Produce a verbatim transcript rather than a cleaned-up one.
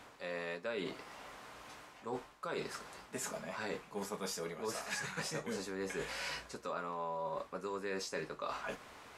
えー、だいろっかいですかね。ですかね。はい。ご無沙汰しておりました。ご無沙汰しておりました。お久しぶりです。ちょっとあのー、まあ、増税したりとか、はい、